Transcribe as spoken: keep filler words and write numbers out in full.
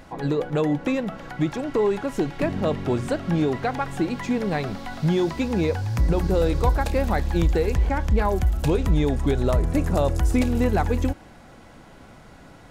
lựa đầu tiên vì chúng tôi có sự kết hợp của rất nhiều các bác sĩ chuyên ngành, nhiều kinh nghiệm, đồng thời có các kế hoạch y tế khác nhau với nhiều quyền lợi thích hợp. Xin liên lạc với chúng